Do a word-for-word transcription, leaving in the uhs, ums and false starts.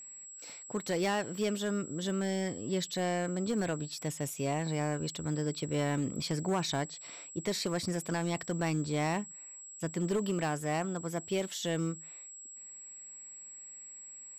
Kurczę, ja wiem, że, że my jeszcze będziemy robić te sesje, że ja jeszcze będę do ciebie się zgłaszać i też się właśnie zastanawiam, jak to będzie za tym drugim razem, no bo za pierwszym